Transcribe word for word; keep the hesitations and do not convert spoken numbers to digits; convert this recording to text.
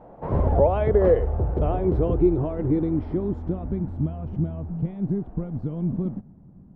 Friday. I'm talking hard-hitting, show-stopping, smash-mouth, Kansas prep zone football.